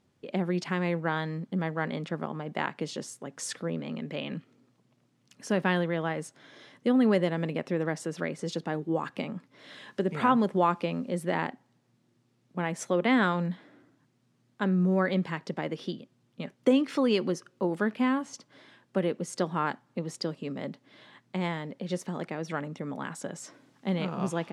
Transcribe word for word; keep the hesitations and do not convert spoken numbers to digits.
every time I run in my run interval, my back is just like screaming in pain. So I finally realized the only way that I'm going to get through the rest of this race is just by walking. But the yeah. problem with walking is that when I slow down, I'm more impacted by the heat. You know, thankfully it was overcast, but it was still hot. It was still humid. And it just felt like I was running through molasses. And it oh. was like